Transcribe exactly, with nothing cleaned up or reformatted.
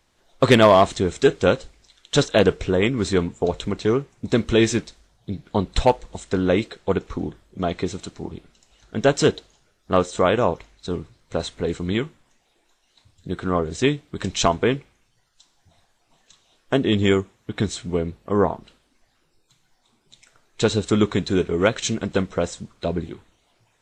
Okay, now after you've did that, just add a plane with your water material and then place it in, on top of the lake or the pool, in my case of the pool here. And that's it. Now let's try it out. So press play from here. You can already see, we can jump in. And in here, we can swim around. Just have to look into the direction and then press W.